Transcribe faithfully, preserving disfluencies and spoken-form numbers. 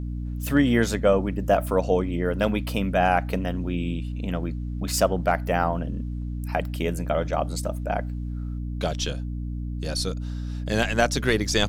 Three years ago, we did that for a whole year, and then we came back, and then we, you know, we, we settled back down and had kids and got our jobs and stuff back. Gotcha. Yeah. So, and and that's a great example